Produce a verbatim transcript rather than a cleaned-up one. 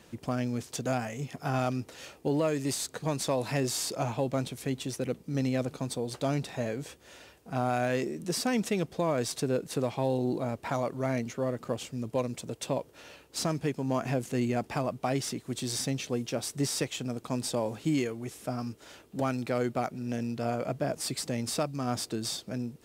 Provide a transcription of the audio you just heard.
playing with today. Um, although this console has a whole bunch of features that many other consoles don't have, uh, the same thing applies to the to the whole uh, palette range right across from the bottom to the top. Some people might have the uh, palette basic, which is essentially just this section of the console here with um, one go button and uh, about sixteen submasters, and